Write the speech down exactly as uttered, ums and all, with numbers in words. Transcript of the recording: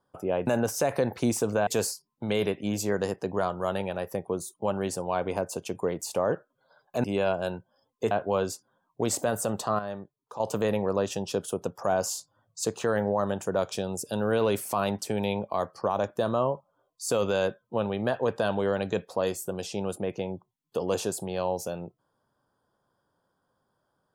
the idea. And then the second piece of that just made it easier to hit the ground running, and I think was one reason why we had such a great start. And yeah, and it was we spent some time cultivating relationships with the press, securing warm introductions, and really fine-tuning our product demo so that when we met with them, we were in a good place. The machine was making delicious meals, and